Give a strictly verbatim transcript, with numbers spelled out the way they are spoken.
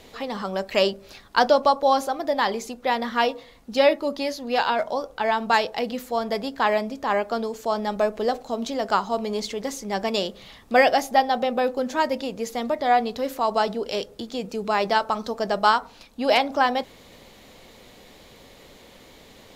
haina hanglakhrei atopa post amadana Lisipra na hai dear cookies we are all around by agi phone dadi karan di tarakanu phone number pulap khomjilaga home ministry da sinagane marak asda November kuntra dagi December tara nithoi fawba U A E ki Dubai da pangthokadaba U N climate